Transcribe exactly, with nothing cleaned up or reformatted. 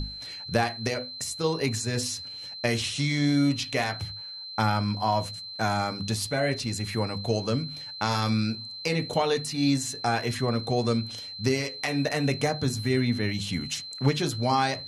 that there still exists a huge gap um, of um, disparities, if you want to call them, um, inequalities, uh, if you want to call them, there, and and the gap is very, very huge, which is why